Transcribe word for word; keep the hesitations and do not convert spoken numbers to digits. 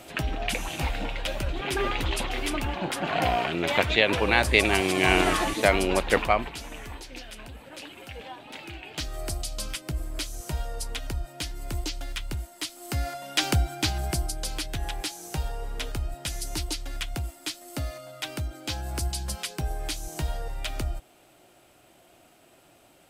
Uh, nasaksiyan po natin ang uh, isang water pump.